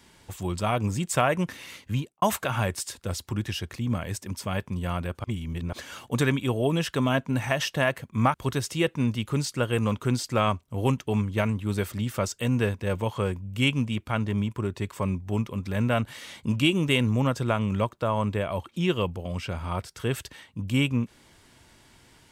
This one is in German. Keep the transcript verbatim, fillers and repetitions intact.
wohl sagen. Sie zeigen, wie aufgeheizt das politische Klima ist im zweiten Jahr der Pandemie. Unter dem ironisch gemeinten Hashtag Macht protestierten die Künstlerinnen und Künstler rund um Jan-Josef Liefers Ende der Woche gegen die Pandemiepolitik von Bund und Ländern, gegen den monatelangen Lockdown, der auch ihre Branche hart trifft, gegen